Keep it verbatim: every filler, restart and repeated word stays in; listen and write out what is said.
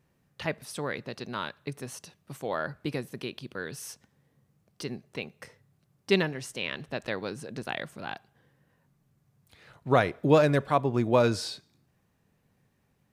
type of story that did not exist before because the gatekeepers didn't think, didn't understand that there was a desire for that. Right. Well, and there probably was